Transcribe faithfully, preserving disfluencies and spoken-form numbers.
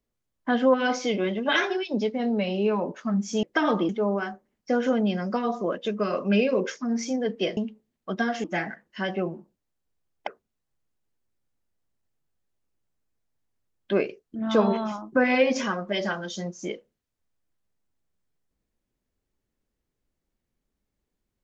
他说系主任就说啊，因为你这篇没有创新，到底就问教授你能告诉我这个没有创新的点？我当时在哪儿，他就对，就哦，非常非常的生气。